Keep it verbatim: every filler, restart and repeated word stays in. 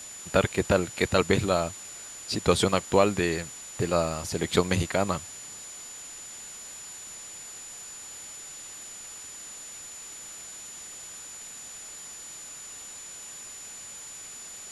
Comentar qué tal, qué tal ves la situación actual de, de la selección mexicana.